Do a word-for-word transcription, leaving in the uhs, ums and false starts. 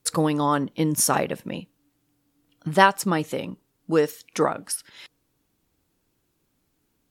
what's going on inside of me. That's my thing with drugs.